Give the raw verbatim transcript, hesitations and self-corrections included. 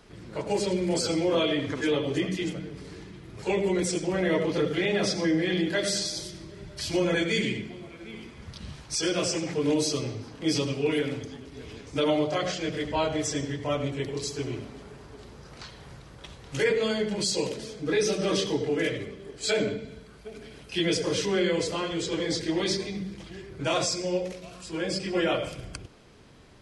Kako smo se morali prilagoditi, koliko medsebojnega potrpljenja smo imeli, kaj smo naredili. Seveda sem ponosen in zadovoljen, da imamo takšne pripadnice in pripadnike, kot ste vi. Vedno in povsod, brez zadržkov povem vsem, ki me sprašujejo o stanju v slovenski vojski, da smo slovenski vojaki.